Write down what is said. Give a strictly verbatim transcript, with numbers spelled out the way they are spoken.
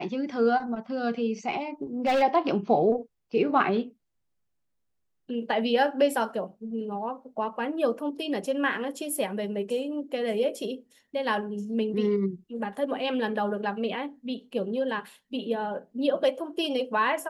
chứ thừa mà thừa thì sẽ gây ra tác dụng phụ kiểu vậy. Ừ, tại vì á, bây giờ kiểu nó có quá nhiều thông tin ở trên mạng nó chia sẻ về mấy cái cái đấy ấy chị, nên là mình bị Ừ. bản thân bọn em lần đầu được làm mẹ ấy, bị kiểu như là bị uh, nhiễu cái thông tin đấy quá ấy, xong